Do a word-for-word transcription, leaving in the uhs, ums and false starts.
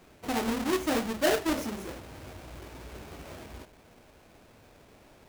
Following the surgical procedure.